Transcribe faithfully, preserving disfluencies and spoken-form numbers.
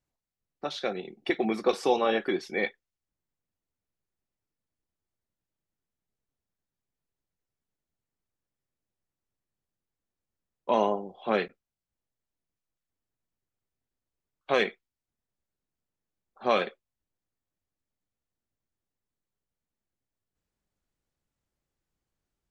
確かに結構難しそうな役ですね。ああ、はい。はい。はい。